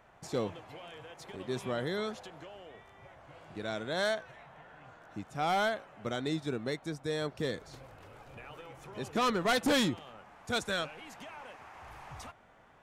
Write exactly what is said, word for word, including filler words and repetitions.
So take this right here. Get out of that. He tired, but I need you to make this damn catch. It's coming right to you. Touchdown.